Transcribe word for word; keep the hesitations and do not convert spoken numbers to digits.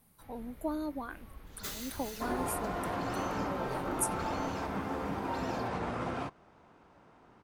土瓜灣港土灣附近嘅旅遊節